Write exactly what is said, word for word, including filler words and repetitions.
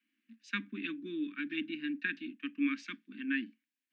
sappo e goho a ɓeydi hen tati tottuma sappo e nayyi